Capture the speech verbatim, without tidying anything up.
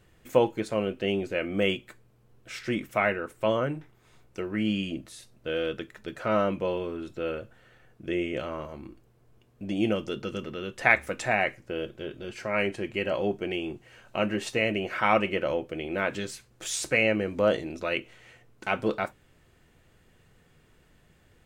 focus on the things that make Street Fighter fun, the reads, the the, the combos, the the um the you know the the, the, the attack for attack, the, the the trying to get an opening, understanding how to get an opening, not just spamming buttons. Like I, I